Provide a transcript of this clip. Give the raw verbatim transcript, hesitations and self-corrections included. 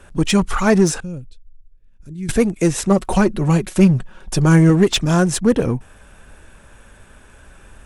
but your pride is hurt, and you think it's not quite the right thing to marry a rich man's widow.